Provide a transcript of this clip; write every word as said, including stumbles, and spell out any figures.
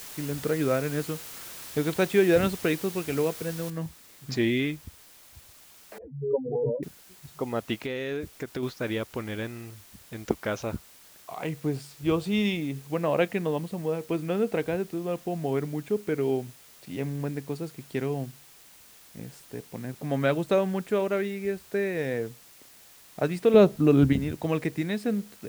si le entro a ayudar en eso. Creo que está chido ayudar en esos proyectos porque luego aprende uno. Sí. Como, como a ti, ¿qué, qué te gustaría poner en, en tu casa? Ay, pues yo sí, bueno, ahora que nos vamos a mudar, pues no es nuestra casa, entonces no la puedo mover mucho, pero sí hay un buen de cosas que quiero este poner. Como me ha gustado mucho, ahora vi este... ¿Has visto los, los, el vinilo? Como el que tienes en,